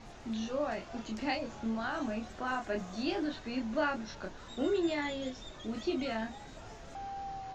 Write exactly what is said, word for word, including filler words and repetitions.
Джой, у тебя есть мама и папа, дедушка и бабушка. У меня есть, у тебя.